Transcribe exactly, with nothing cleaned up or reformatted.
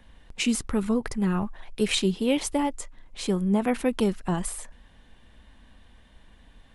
She's provoked now. If she hears that, she'll never forgive us.